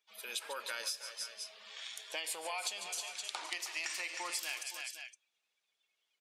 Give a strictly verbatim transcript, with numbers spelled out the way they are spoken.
Finished pork, guys. Thanks for watching. We'll get to the intake ports next.